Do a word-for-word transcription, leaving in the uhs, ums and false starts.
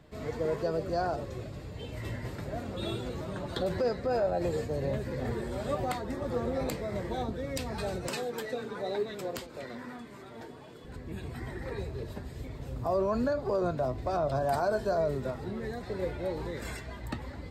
பத்தியா பத்தியா எப்போ எப்போ வேலைக்கு கொடுத்தாரு? அவர் ஒன்னே போதும்டா அப்பா, வேற யாரும் தேவைதான்.